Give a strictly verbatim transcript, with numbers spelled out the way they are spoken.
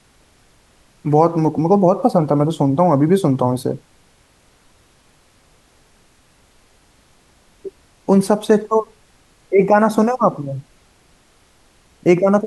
बहुत मुझ- मुझको बहुत पसंद था, मैं तो सुनता हूँ, अभी भी सुनता हूँ इसे। उन सब से तो एक गाना सुने हो आपने? एक गाना तो